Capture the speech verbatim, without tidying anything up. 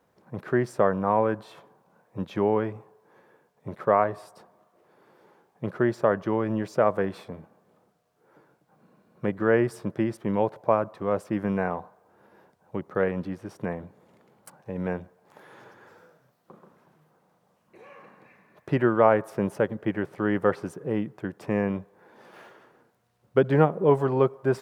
Increase our knowledge and joy in Christ. Increase our joy in your salvation. May grace and peace be multiplied to us even now. We pray in Jesus' name. Amen. Peter writes in Second Peter three, verses eight through ten, "But do not overlook this